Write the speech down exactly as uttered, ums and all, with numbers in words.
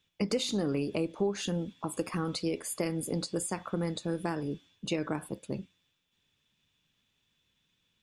Additionally, a portion of the county extends into the Sacramento Valley geographically.